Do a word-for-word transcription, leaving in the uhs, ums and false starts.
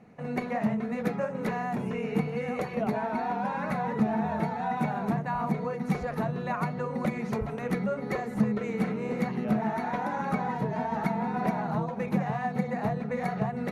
كأني بدون ناسي ما تعودش اخلي عدوي يشوفني بدون تسبيح او بكامل قلبي اغني